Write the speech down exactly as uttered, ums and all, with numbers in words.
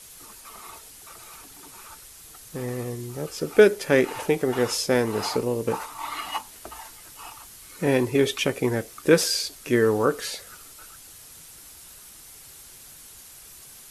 And that's a bit tight. I think I'm going to sand this a little bit. And here's checking that this gear works.